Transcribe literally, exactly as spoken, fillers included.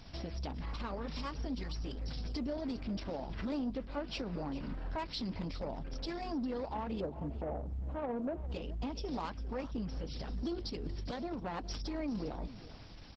system, power passenger seat, stability control, lane departure warning, traction control, steering wheel audio control, power liftgate, anti-lock braking system, Bluetooth, leather-wrapped steering wheel.